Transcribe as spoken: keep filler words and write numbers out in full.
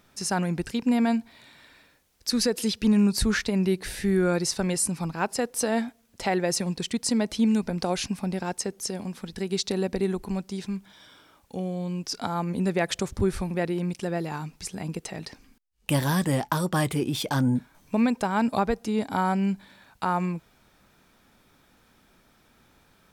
das auch noch in Betrieb nehmen. Zusätzlich bin ich nur zuständig für das Vermessen von Radsätze. Teilweise unterstütze ich mein Team nur beim Tauschen von den Radsätzen und von der Drehgestelle bei den Lokomotiven. Und ähm, in der Werkstoffprüfung werde ich mittlerweile auch ein bisschen eingeteilt. Gerade arbeite ich an... Momentan arbeite ich an ähm,